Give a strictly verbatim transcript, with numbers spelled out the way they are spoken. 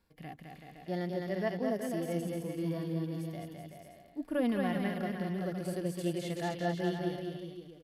jelentette be Oleksij Reznikov védelmi miniszter. Ukrajna már megkapta a nyugati szövetségesek által beígért